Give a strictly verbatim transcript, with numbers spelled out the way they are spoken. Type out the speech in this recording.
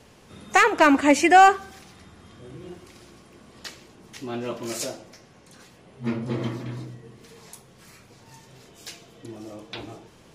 Tam kam khasido. Manro punata. Manro punata.